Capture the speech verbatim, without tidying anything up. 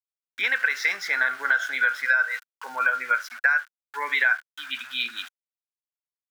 Tiene presencia en algunas universidades, como la Universidad Rovira i Virgili.